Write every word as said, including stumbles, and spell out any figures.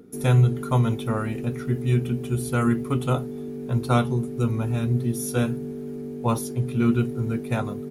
Extended commentary attributed to Sariputta entitled the Mahandi Se was included in the canon.